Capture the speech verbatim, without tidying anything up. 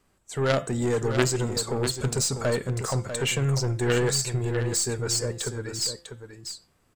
Throughout the year, the residence halls participate in competitions and various community service activities.